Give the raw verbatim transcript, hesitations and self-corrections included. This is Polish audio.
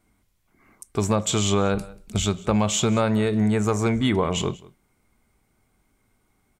To znaczy, że, że ta maszyna nie, nie zazębiła, że